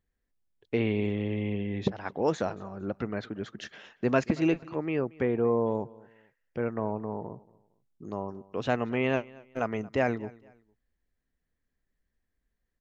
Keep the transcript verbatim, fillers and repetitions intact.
Eh, Zaragoza, no, es la primera vez que yo escucho. Además que sí le he comido, pero, pero no, no, no, o sea, no me viene a la mente algo.